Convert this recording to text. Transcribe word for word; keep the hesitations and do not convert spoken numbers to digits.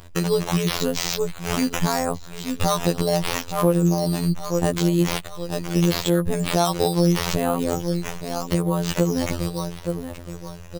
It looked useless, futile, top it left for the moment, at least, to disturb himself over his failure. It was the letter.